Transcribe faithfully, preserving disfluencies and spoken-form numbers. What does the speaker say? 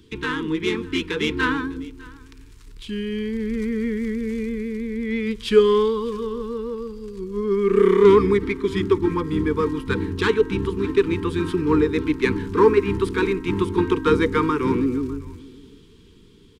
Está muy bien picadita. Chicharrón muy picosito como a mí me va a gustar. Chayotitos muy tiernitos en su mole de pipián. Romeritos calientitos con tortas de camarón.